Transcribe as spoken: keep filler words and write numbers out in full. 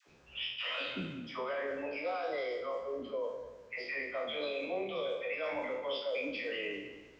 Dicevo, magari nel mondiale, no, ho voluto essere campione del mondo e speriamo che possa vincere